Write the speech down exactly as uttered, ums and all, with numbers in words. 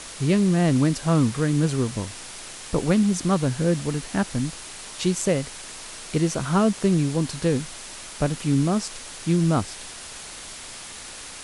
The young man went home very miserable. But when his mother heard what had happened, she said, "It is a hard thing you want to do, but if you must, you must."